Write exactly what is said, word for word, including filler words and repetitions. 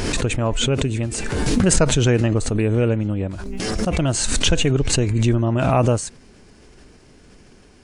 to śmiało przyleczyć, więc wystarczy, że jednego sobie wyeliminujemy. Natomiast w trzeciej grupce, jak widzimy, mamy Adas